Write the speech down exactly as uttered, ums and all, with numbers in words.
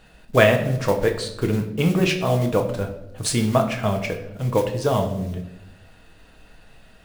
Where in the tropics could an English army doctor have seen much hardship and got his arm wounded?